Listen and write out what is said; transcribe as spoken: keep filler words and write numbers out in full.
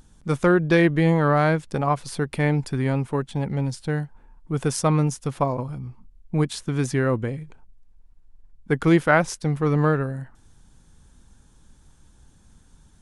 The third day being arrived, an officer came to the unfortunate minister with a summons to follow him, which the vizier obeyed. The caliph asked him for the murderer.